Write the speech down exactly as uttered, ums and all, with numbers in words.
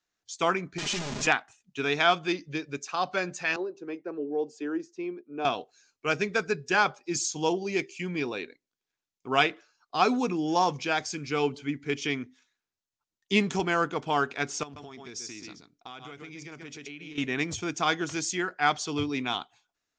Starting pitching depth. Do they have the, the, the top-end talent to make them a World Series team? No. But I think that the depth is slowly accumulating, right? I would love Jackson Jobe to be pitching in Comerica Park at some point this season. Uh, do I think he's going to pitch eighty-eight innings for the Tigers this year? Absolutely not.